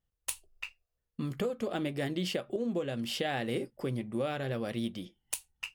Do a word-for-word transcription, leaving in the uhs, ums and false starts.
Mtoto amegandisha umbo la mshale kwenye duara la waridi.